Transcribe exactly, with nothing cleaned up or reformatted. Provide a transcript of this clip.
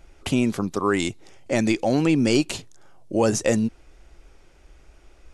from three, and the only make was an